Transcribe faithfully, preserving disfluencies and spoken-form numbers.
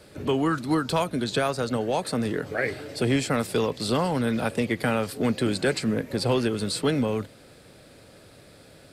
But we're, we're talking because Giles has no walks on the year. Right. So he was trying to fill up the zone, and I think it kind of went to his detriment because Jose was in swing mode.